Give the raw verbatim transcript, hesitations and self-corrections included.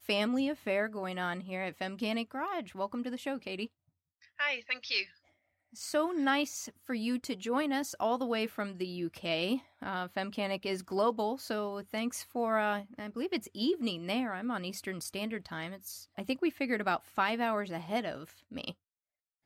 family affair going on here at Femcanic Garage. Welcome to the show, Katie. Hi, thank you. So nice for you to join us all the way from the U K. Uh, Femcanic is global, so thanks for, uh, I believe it's evening there. I'm on Eastern Standard Time. It's, I think we figured about five hours ahead of me.